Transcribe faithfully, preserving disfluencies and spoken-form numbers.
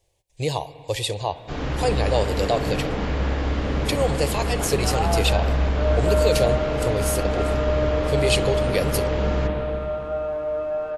你好，我是熊浩，欢迎来到我的得道课程。正如我们在发刊词里向你介绍的，我们的课程分为四个部分，分别是沟通原则、